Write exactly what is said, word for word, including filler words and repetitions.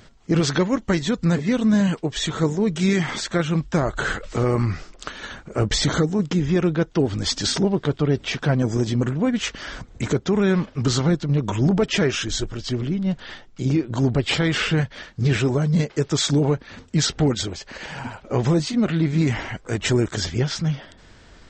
И разговор пойдет, наверное, о психологии, скажем так, э, психологии веры-готовности. Слово, которое отчеканил Владимир Львович, и которое вызывает у меня глубочайшее сопротивление и глубочайшее нежелание это слово использовать. Владимир Леви — человек известный,